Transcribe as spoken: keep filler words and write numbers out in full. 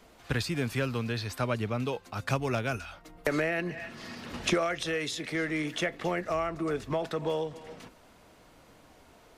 presidencial donde se estaba llevando a cabo la gala. A man charged a security checkpoint armed with multiple